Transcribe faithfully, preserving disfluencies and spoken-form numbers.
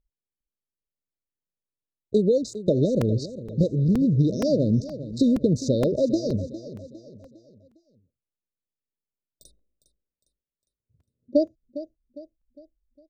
Erase the letters, but leave the island so you can sail again.